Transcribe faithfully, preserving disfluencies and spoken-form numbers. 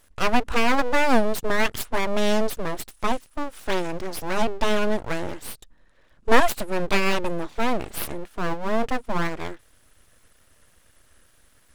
Every pile of bones marks where man's most faithful friend is laid down at rest. Most of them died in the furnace and for a want of water.